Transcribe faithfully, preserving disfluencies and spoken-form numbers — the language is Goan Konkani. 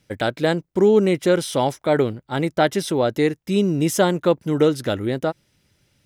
कार्टांतल्यान प्रो नेचर सौंफ काडून आनी ताचे सुवातेर तीन निसिन कप नूडल्स घालूं येता?